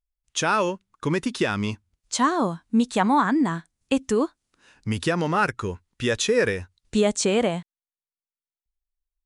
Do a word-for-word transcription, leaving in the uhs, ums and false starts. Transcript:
Ciao, come ti chiami? Ciao, mi chiamo Anna. E tu? Mi chiamo Marco. Piacere. Piacere.